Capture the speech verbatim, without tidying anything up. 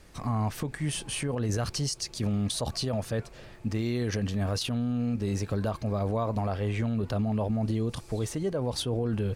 un focus sur les artistes qui vont sortir en fait des jeunes générations, des écoles d'art qu'on va avoir dans la région, notamment Normandie et autres, pour essayer d'avoir ce rôle de,